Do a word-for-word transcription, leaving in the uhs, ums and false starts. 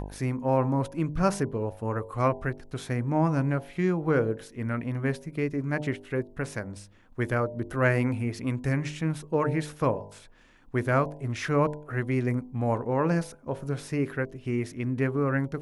seem almost impossible for a culprit to say more than a few words in an investigating magistrate presence without betraying his intentions or his thoughts, without, in short, revealing more or less of the secret he is endeavoring to